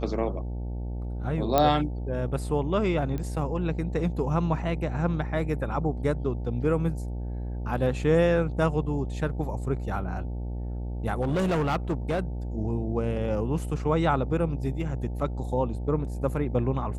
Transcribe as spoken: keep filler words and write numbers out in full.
كزرابة. ايوه والله يا بس. عم. بس والله يعني لسه هقول لك، انت انتوا اهم حاجه اهم حاجه تلعبوا بجد قدام بيراميدز، علشان تاخدوا وتشاركوا في افريقيا على الاقل. يعني والله لو لعبتوا بجد و- و- ودوستوا شويه على بيراميدز دي، هتتفكوا خالص. بيراميدز ده فريق بالونه على